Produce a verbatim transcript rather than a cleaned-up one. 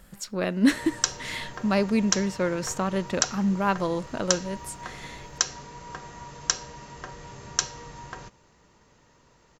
That's when my winter sort of started to unravel a little bit.